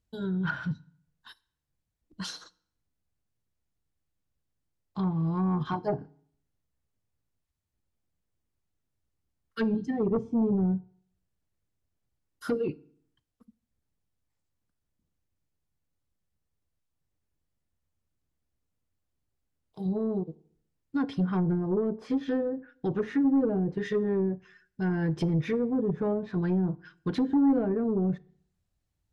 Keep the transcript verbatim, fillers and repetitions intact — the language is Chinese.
嗯，哦，好的。和瑜伽一个系列吗？和哦，那挺好的。我其实我不是为了就是呃减脂或者说什么样，我就是为了让我